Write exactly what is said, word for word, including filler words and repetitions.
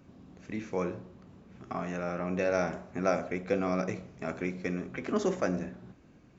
free fall oh ya lah around there lah ya lah kraken all eh ya kraken kraken also fun sia